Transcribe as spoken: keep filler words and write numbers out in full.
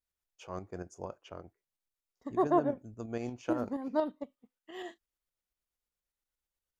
chunk and it's let chunk. Even the, the main chunk.